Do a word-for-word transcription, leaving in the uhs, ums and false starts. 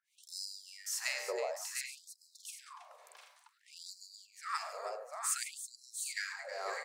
the light.